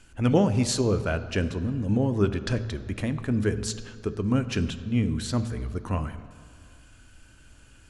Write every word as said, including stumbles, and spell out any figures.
And the more he saw of that gentleman, the more the detective became convinced that the merchant knew something of the crime.